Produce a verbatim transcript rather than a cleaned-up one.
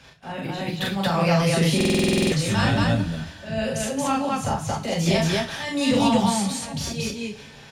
J'ai tout le temps regardé ce film, j'ai mal. Euh, ça nous raconte ça, c'est-à-dire un migrant sans pied